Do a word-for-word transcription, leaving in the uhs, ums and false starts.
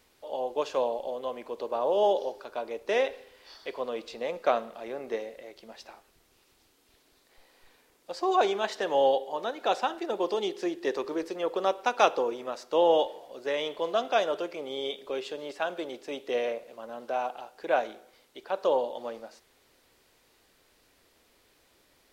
五章の御言葉を掲げてこのいちねんかん歩んできました。そうは言いましても、何か賛美のことについて特別に行ったかといいますと、全員懇談会の時にご一緒に賛美について学んだくらいかと思います。